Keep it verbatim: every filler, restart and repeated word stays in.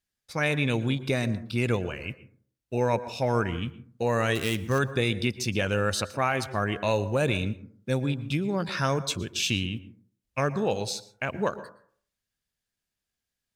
planning a weekend getaway or a party or a, a birthday get-together, a surprise party, a wedding, then we do learn how to achieve our goals at work.